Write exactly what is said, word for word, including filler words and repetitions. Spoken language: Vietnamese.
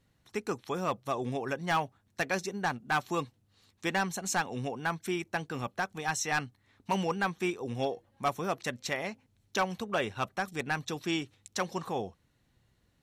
tích cực phối hợp và ủng hộ lẫn nhau tại các diễn đàn đa phương. Việt Nam sẵn sàng ủng hộ Nam Phi tăng cường hợp tác với a sê an, mong muốn Nam Phi ủng hộ và phối hợp chặt chẽ trong thúc đẩy hợp tác Việt Nam châu Phi trong khuôn khổ